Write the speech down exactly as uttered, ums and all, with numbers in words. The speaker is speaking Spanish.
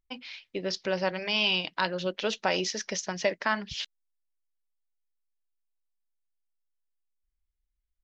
y desplazarme a los otros países que están cercanos.